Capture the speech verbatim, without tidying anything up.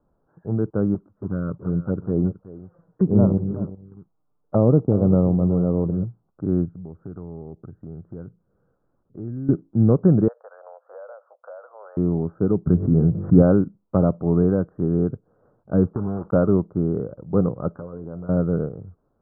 Un detalle quisiera preguntarte ahí. Sí, claro, claro. Eh, ahora que ha ganado Manuel Adorni, que es vocero presidencial, él no tendría que renunciar a su cargo de vocero presidencial para poder acceder a este nuevo cargo que, bueno, acaba de ganar eh,